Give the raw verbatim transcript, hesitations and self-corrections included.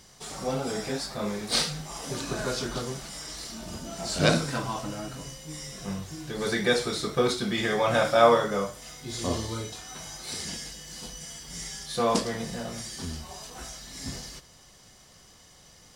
One of their guests coming. Is Professor coming? So yeah. Become half an hour ago. Mm. There was a guest was supposed to be here one half hour ago. He's a little oh. late. So I'll bring it down. Mm.